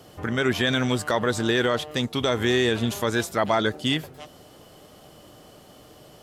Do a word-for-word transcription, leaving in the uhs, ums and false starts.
Primeiro gênero musical brasileiro, eu acho que tem tudo a ver a gente fazer esse trabalho aqui.